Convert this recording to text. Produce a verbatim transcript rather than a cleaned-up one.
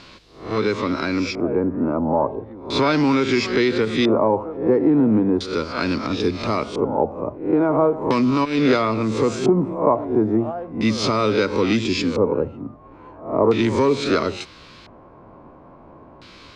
wurde von einem Studenten ermordet. Zwei Monate später fiel auch der Innenminister einem Attentat zum Opfer. Innerhalb von neun Jahren verfünffachte sich die Zahl der politischen Verbrechen. Aber die Wolfsjagd